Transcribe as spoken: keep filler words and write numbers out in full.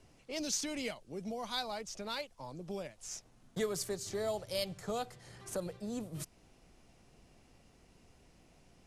In the studio with more highlights tonight on The Blitz. It was Fitzgerald and Cook. Some Eve